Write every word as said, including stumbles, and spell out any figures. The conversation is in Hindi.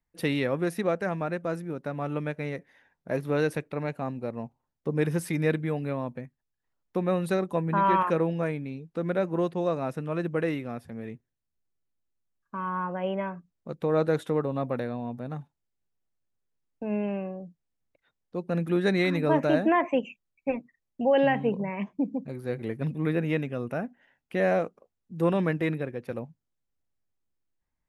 चाहिए, ऑब्वियस सी बात है, हमारे पास भी होता है। मान लो मैं कहीं एक्स वाई सेक्टर में काम कर रहा हूँ, तो मेरे से सीनियर भी होंगे वहाँ पे, तो मैं उनसे अगर कम्युनिकेट हाँ करूंगा ही नहीं तो मेरा ग्रोथ होगा कहाँ से, नॉलेज बढ़ेगी कहाँ से मेरी। हाँ वही ना। और थोड़ा तो एक्सट्रोवर्ट होना पड़ेगा वहाँ पे ना। हम्म। तो कंक्लूजन यही बस निकलता है। इतना सीख बोलना सीखना है। एग्जैक्टली, कंक्लूजन ये निकलता है कि दोनों मेंटेन करके चलो।